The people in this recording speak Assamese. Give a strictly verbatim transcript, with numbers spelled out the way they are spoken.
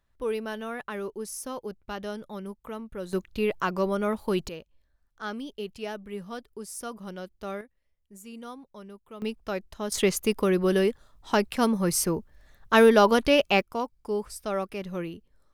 পৰিমাণৰ আৰু উচ্চ উৎপাদন অনুক্ৰম প্ৰযুক্তিৰ আগমনৰ সৈতে, আমি এতিয়া বৃহৎ উচ্চ ঘনত্বৰ জিন'ম অনুক্ৰমিক তথ্য সৃষ্টি কৰিবলৈ সক্ষম হৈছো আৰু লগতে একক কোষ স্তৰকে ধৰি